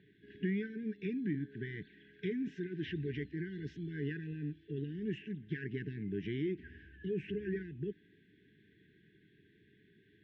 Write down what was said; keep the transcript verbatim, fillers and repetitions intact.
Dünyanın en büyük ve en sıra dışı böcekleri arasında yer alan olağanüstü gergedan böceği, Avustralya Bot